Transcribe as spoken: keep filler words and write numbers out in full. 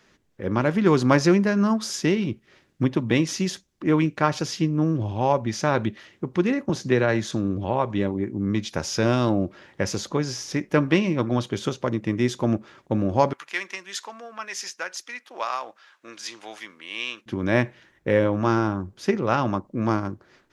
É maravilhoso, mas eu ainda não sei muito bem se isso eu encaixo assim num hobby, sabe? Eu poderia considerar isso um hobby, a a meditação, essas coisas. Se- também algumas pessoas podem entender isso como, como um hobby, porque eu entendo isso como uma necessidade espiritual, um desenvolvimento, né? É uma, sei lá, uma, uma